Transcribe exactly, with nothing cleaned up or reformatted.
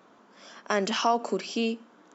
And how could he